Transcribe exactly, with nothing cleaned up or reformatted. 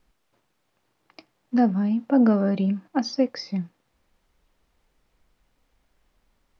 Давай поговорим о сексе.